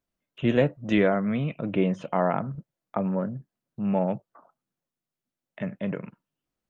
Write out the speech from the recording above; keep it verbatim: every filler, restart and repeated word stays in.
He led the army against Aram, Ammon, Moab, and Edom.